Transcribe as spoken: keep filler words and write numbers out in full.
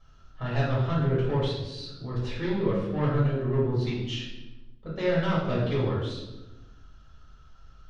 I have a hundred horses, worth three or four hundred roubles each, but they are not like yours.